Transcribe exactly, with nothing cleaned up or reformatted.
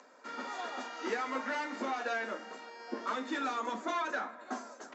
Yeah, my grandfather, you know. And killer my father.